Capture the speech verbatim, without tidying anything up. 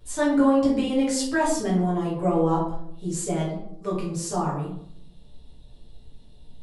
"I'm going to be an expressman when I grow up," he said, looking sorry.